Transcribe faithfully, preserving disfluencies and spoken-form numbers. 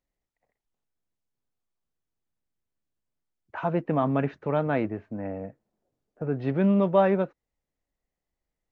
食べてもあんまり太らないですね。ただ自分の場合は